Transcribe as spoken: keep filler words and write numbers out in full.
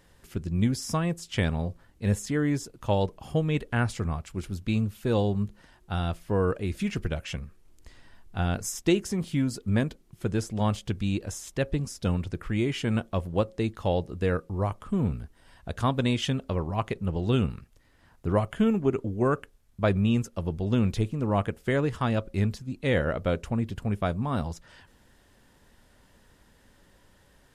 for the New Science Channel in a series called Homemade Astronauts, which was being filmed uh, for a future production. Uh, Stakes and Hughes meant for this launch to be a stepping stone to the creation of what they called their Rockoon, a combination of a rocket and a balloon. The Rockoon would work by means of a balloon, taking the rocket fairly high up into the air, about twenty to twenty-five miles.